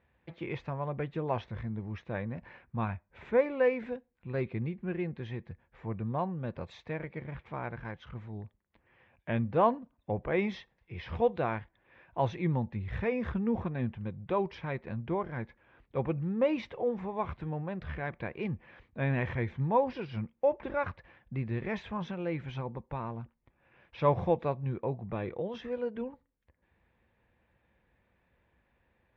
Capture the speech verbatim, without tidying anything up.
is dan wel een beetje lastig in de woestijn, hè? Maar veel leven leek er niet meer in te zitten voor de man met dat sterke rechtvaardigheidsgevoel. En dan, opeens, is God daar, als iemand die geen genoegen neemt met doodsheid en dorheid. Op het meest onverwachte moment grijpt hij in en hij geeft Mozes een opdracht die de rest van zijn leven zal bepalen. Zou God dat nu ook bij ons willen doen?